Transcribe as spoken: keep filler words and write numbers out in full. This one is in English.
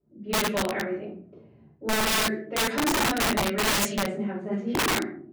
beautiful, everything. Well, there, there comes a moment when they realize he doesn't have a sense of humor.